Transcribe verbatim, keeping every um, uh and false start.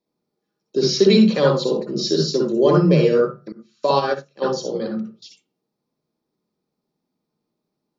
The City Council consists of one mayor and five council members.